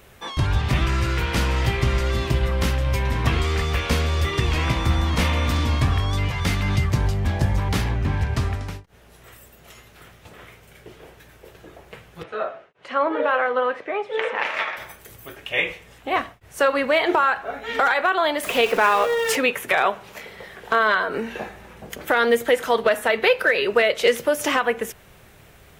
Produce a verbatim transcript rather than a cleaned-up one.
What's up? Tell them about our little experience we just had. With the cake? Yeah. So we went and bought, or I bought Elena's cake about two weeks ago um, from this place called West Side Bakery, which is supposed to have like this